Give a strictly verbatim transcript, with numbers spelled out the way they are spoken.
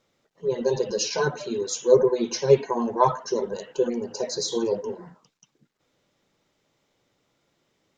He invented the Sharp-Hughes rotary tri-cone rock drill bit during the Texas oil boom.